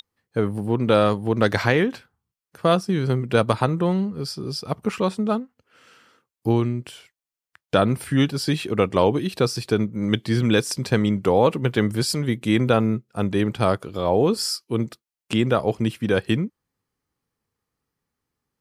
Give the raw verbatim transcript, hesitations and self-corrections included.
Ja, wir wurden da, wurden da geheilt, quasi. Wir sind mit der Behandlung, ist, ist abgeschlossen dann. Und dann fühlt es sich, oder glaube ich, dass sich dann mit diesem letzten Termin dort, mit dem Wissen, wir gehen dann an dem Tag raus und gehen da auch nicht wieder hin,